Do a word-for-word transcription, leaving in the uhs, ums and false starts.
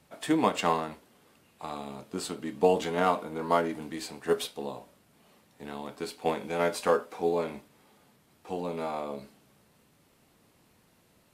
too much on, uh, this would be bulging out and there might even be some drips below. You know, at this point, then I'd start pulling, pulling uh,